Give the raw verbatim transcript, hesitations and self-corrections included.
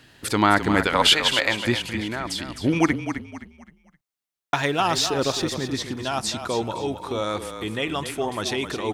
te maken met racisme en discriminatie. Hoe moet ik... Moet ik, moet ik, moet ik Ja, helaas, uh, racisme en discriminatie komen ook uh, in Nederland voor, maar zeker ook